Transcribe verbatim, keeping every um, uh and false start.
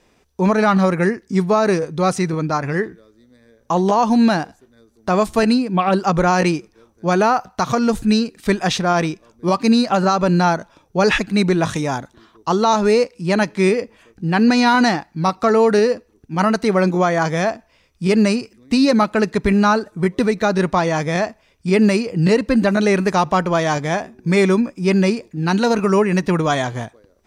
உமரிலான் அவர்கள் இவ்வாறு துஆ செய்து வந்தார்கள். அல்லாஹும்ம தவஃபனி மஅல் அப்ராரி வலா தஹல்லுஃப்னி ஃபில் அஷ்ராரி வக்னி அஸாபன்னார் வல்ஹக்னி பில் அஹ்யார். அல்லாஹ்வே, எனக்கு நன்மையான மக்களோடு மரணத்தை வழங்குவாயாக, என்னை தீய மக்களுக்கு பின்னால் விட்டு வைக்காதிருப்பாயாக, என்னை நெருப்பின் தண்டனையிலிருந்து காப்பாற்றுவாயாக, மேலும் என்னை நல்லவர்களோடு இணைத்து விடுவாயாக.